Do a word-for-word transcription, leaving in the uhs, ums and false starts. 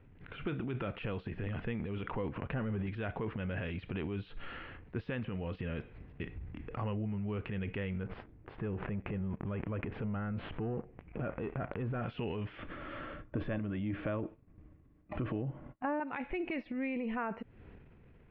Because with with that Chelsea thing, I think there was a quote, I can't remember the exact quote from Emma Hayes, but it was, the sentiment was, you know, it, I'm a woman working in a game that's still thinking like like it's a man's sport. Uh, is that sort of the sentiment that you felt before? Um, I think it's really hard to